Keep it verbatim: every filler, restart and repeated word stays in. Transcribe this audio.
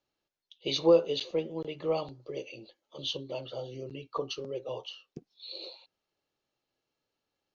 His work is frequently groundbreaking and sometimes has unique cultural records.